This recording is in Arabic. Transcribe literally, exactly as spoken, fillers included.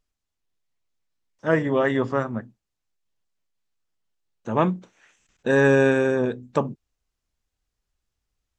ايوه ايوه فاهمك. تمام. آه طب